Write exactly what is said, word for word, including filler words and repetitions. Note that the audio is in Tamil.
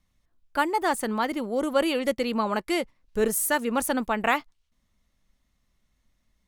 கண்ணதாசன் மாதிரி ஒரு வரி எழுதத் தெரியுமா உனக்கு? பெருசா விமர்சனம் பண்ற.